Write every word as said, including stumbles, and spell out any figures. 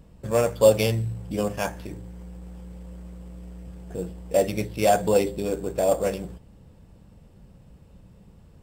run a plugin, you don't have to. Because as you can see, I blaze do it without running